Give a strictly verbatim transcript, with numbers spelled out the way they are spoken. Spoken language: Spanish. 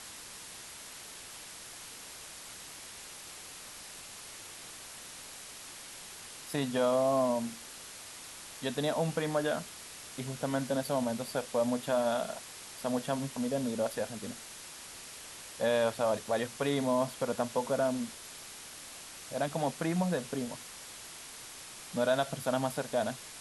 Sí, yo, yo tenía un primo allá y justamente en ese momento se fue mucha, o sea, mucha mi familia emigró hacia Argentina. Eh, o sea, vari- varios primos, pero tampoco eran, eran como primos de primos, no eran las personas más cercanas.